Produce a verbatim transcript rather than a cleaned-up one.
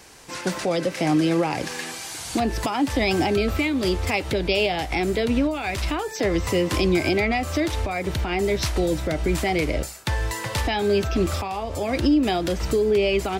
before the family arrives. When sponsoring a new family, type Dodea M W R Child Services in your internet search bar to find their school's representative. Families can call or email the school liaison